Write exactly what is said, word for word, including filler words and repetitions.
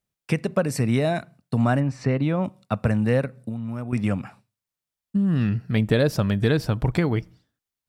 ¿Qué te parecería tomar en serio aprender un nuevo idioma? Mm, me interesa, me interesa. ¿Por qué, güey?